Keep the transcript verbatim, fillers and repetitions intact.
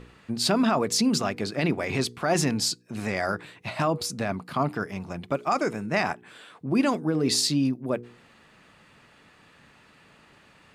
Somehow it seems like, as anyway, his presence there helps them conquer England. But other than that, we don't really see what